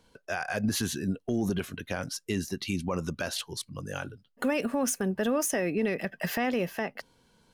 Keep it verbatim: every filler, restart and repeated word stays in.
uh, and this is in all the different accounts, is that he's one of the best horsemen on the island. Great horseman, but also, you know, a, a fairly effective